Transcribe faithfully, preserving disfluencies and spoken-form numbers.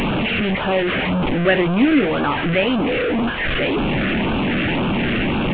because whether you knew or not, they knew. They